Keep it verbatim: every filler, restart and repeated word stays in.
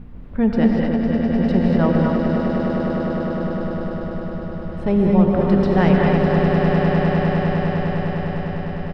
Printed to film. Say you want printed tonight.